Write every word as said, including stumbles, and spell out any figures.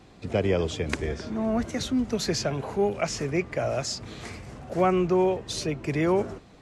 docentes? No, este asunto se zanjó hace décadas cuando se creó